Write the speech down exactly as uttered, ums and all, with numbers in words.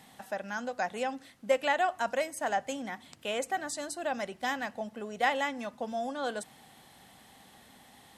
Fernando Carrión declaró a Prensa Latina que esta nación suramericana concluirá el año como uno de los